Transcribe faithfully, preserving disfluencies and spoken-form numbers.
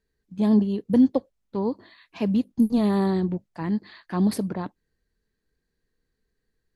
Yang dibentuk tuh habitnya, bukan kamu seberapa